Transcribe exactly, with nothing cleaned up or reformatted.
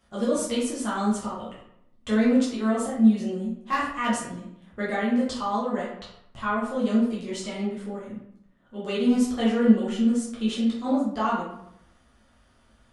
A little space of silence followed, during which the Earl sat musingly, half absently, regarding the tall, erect, powerful young figure standing before him, awaiting his pleasure in motionless, patient, almost dogged